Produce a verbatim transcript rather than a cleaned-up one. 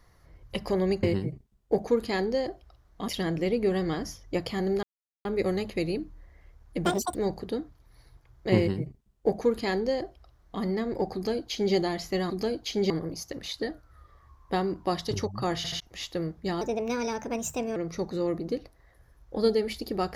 Ekonomik Hı hı. e, okurken de trendleri göremez. Ya kendimden bir örnek vereyim. E, ben mi okudum? Hı E, hı. Okurken de annem okulda Çince dersleri aldı. Çince almamı istemişti. Ben başta Hı çok hı. karşı çıkmıştım. Ya dedim ne alaka ben istemiyorum çok zor bir dil. O da demişti ki bak